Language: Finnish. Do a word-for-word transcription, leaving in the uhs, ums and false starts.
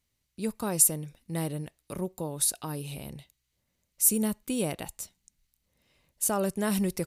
jokaisen näiden rukousaiheen sinä tiedät. Sä olet nähnyt ja